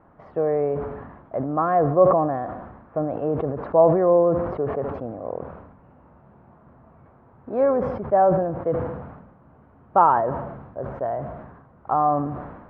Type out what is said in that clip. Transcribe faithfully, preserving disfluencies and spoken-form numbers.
story and my look on it from the age of a twelve-year-old to a fifteen-year-old. Year was two thousand five, let's say. Um,